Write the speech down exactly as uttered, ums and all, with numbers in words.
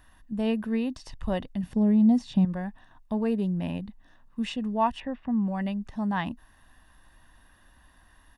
They agreed to put in Florina's chamber a waiting maid, who should watch her from morning till night.